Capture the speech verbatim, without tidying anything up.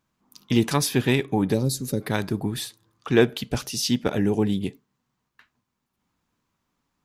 Il est transféré au Darüşşafaka Doğuş, club qui participe à l'Euroligue.